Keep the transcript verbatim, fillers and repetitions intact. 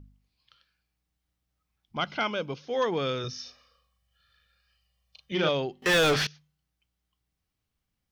My comment before was, you know, if